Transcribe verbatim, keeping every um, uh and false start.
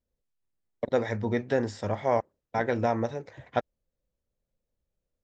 برضه بحبه جدا الصراحة. العجل ده عامة،